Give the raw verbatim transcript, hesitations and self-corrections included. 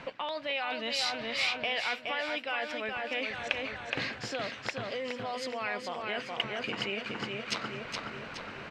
all day on this, on this, and I finally and got it to work, okay? Okay? So, so, it involves a water ball, yep, yep, you see it, you see it, you see it.